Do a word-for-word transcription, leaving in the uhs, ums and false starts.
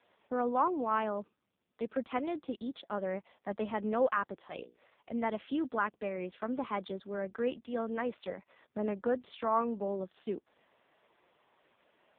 For a long while, they pretended to each other that they had no appetite, and that a few blackberries from the hedges were a great deal nicer than a good strong bowl of soup.